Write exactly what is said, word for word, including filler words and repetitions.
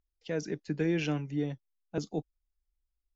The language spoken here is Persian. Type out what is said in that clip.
که از ابتدای ژانویه از